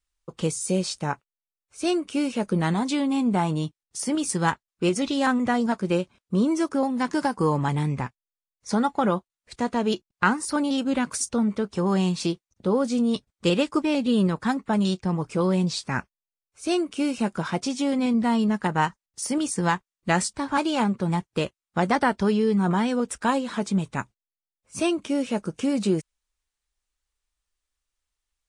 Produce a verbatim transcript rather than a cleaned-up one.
を結成した。せんきゅうひゃくななじゅうねんだいにスミスはウェズリアン大学で民族音楽学を学んだ。その頃、再びアンソニー・ブラクストンと共演し、同時にデレク・ベイリーのカンパニーとも共演した。せんきゅうひゃくはちじゅうねんだいなかば、スミスはラスタファリアンとなってワダダという名前を使い始めた。せんきゅうひゃくきゅうじゅう